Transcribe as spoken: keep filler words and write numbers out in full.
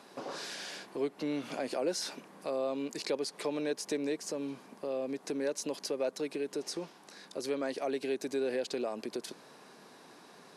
Rücken, eigentlich alles. Ähm, ich glaube, es kommen jetzt demnächst am äh, Mitte März noch zwei weitere Geräte dazu. Also wir haben eigentlich alle Geräte, die der Hersteller anbietet.